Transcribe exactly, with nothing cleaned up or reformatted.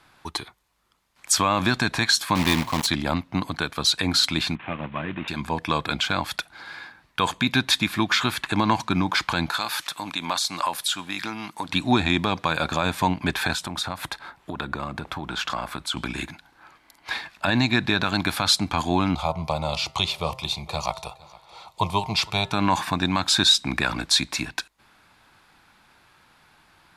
Zwar wird der Text von dem konzilianten und etwas ängstlichen Pfarrer Weidig im Wortlaut entschärft, doch bietet die Flugschrift immer noch genug Sprengkraft, um die Massen aufzuwiegeln und die Urheber bei Ergreifung mit Festungshaft oder gar der Todesstrafe zu belegen. Einige der darin gefassten Parolen haben beinahe sprichwörtlichen Charakter und wurden später noch von den Marxisten gerne zitiert.